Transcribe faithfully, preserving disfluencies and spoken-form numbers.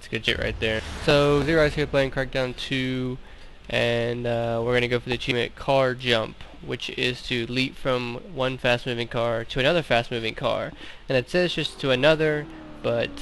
It's good shit right there. So Zero Eyes here playing Crackdown two, and uh, we're gonna go for the achievement Car Jump, which is to leap from one fast moving car to another fast moving car. And it says just to another, but